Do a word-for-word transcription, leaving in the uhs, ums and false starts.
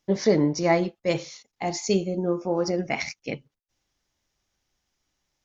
yn ffrindiau byth ers iddyn nhw fod yn fechgyn.